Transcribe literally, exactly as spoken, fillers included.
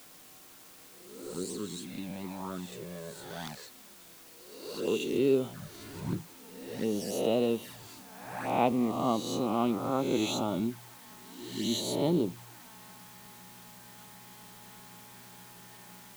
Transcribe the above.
You, instead of having up on your son, you send him.